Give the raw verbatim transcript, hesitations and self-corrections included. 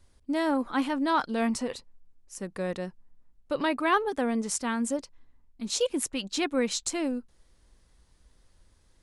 "No, I have not learnt it," said Gerda. "But my grandmother understands it, and she can speak gibberish too."